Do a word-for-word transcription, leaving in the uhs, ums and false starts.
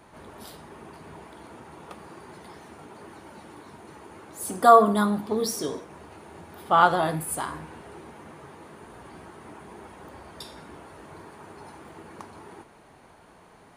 Sigaw ng puso, Father and Son.